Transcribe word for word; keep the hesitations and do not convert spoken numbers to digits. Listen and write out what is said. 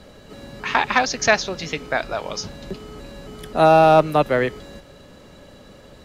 How, how successful do you think that that was? Um, not very.